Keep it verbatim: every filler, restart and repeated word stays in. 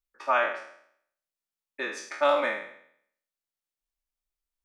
Type is coming.